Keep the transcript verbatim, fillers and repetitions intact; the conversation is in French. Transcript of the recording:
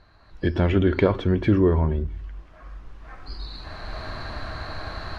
est un jeu de cartes multijoueur en ligne.